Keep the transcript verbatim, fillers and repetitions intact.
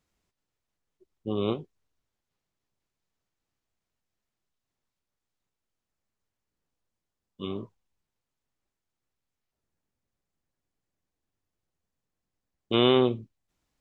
হুম। হুম। হুম।